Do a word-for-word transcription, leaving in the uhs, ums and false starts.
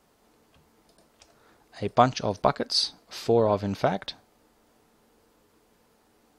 A bunch of buckets, four of in fact.